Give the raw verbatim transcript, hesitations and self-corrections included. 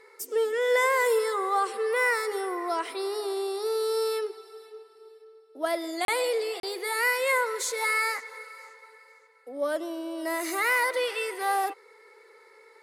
بسم الله الرحمن الرحيم والليل إذا يغشى والنهار إذا